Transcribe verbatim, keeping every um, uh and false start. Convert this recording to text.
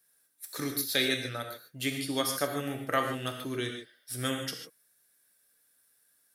Wkrótce jednak, dzięki łaskawemu prawu natury, zmęczony